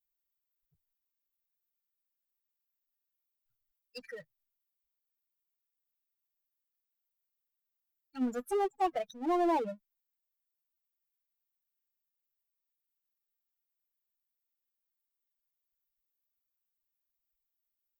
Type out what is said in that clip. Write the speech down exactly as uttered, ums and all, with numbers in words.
行く。でもどっちも行きたいから決められないよ。